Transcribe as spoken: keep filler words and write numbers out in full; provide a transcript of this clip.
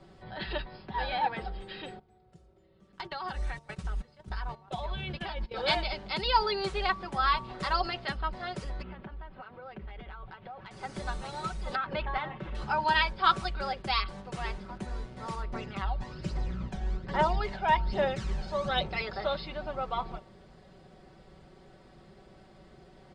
But yeah, anyways. I know how to correct myself, it's just I don't want to. The only reason I do it. And, and, and the only reason as to why I don't make sense sometimes is because sometimes when I'm really excited, I'll, I don't, I tend to not make, to not make sense. Or when I talk like really fast, but when I talk really slow, like right now, I only correct her so like, so she doesn't rub off on me.